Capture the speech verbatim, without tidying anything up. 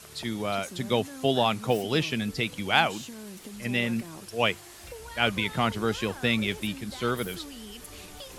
to uh, to go full-on coalition and take you out. And then, boy, that would be a controversial thing if the Conservatives